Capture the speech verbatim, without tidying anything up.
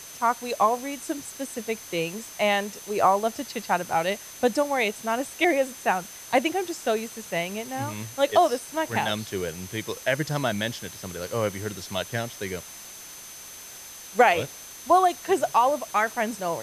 talk, we all read some specific things, and we all love to chit-chat about it, but don't worry, it's not as scary as it sounds. I think I'm just so used to saying it now. Mhm. Like, "Oh, the It's smut we're couch." numb to it, and people every time I mention it to somebody, like, "Oh, have you heard of the smut couch?" They go, Right. "What?" Well, like, 'cause all of our friends know